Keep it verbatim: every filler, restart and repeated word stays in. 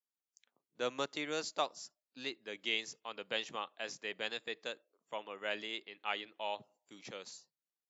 The materials stocks led the gains on the benchmark as they benefited from a rally in iron ore futures.